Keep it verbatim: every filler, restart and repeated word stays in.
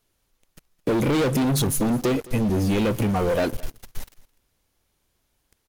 El río tiene su fuente en deshielo primaveral.